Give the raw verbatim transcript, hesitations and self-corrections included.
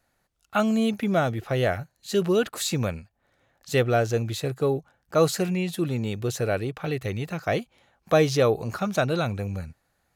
आंनि बिमा-बिफाया जोबोद खुसिमोन जेब्ला जों बिसोरखौ गावसोरनि जुलिनि बोसोरारि फालिथायनि थाखाय बायजोआव ओंखाम जानो लांदोंमोन।